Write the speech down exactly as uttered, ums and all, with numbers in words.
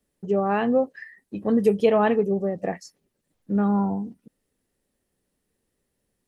yo hago y cuando yo quiero algo, yo voy atrás. No,